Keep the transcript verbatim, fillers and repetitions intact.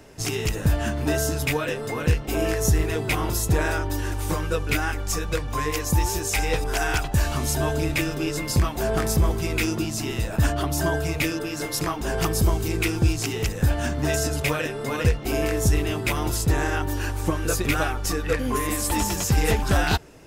Yeah, this is what it, what it is, and it won't stop. From the block to the rest, this is hip hop. I'm smoking doobies, I'm smoke, I'm smoking doobies, yeah. I'm smoking doobies, I'm smoke, I'm smoking doobies, yeah. This is what it, what it is, and it won't stop. From the block to the rest, this is hip hop.